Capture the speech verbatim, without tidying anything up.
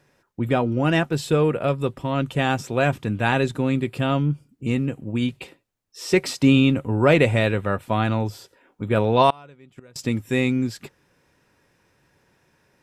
We've got one episode of the podcast left, and that is going to come in week sixteen, right ahead of our finals. We've got a lot of interesting things.